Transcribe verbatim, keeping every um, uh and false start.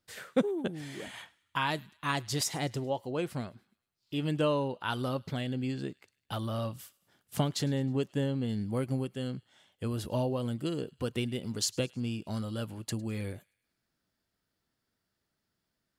I I just had to walk away from them. Even though I love playing the music, I love functioning with them and working with them. It was all well and good, but they didn't respect me on a level to where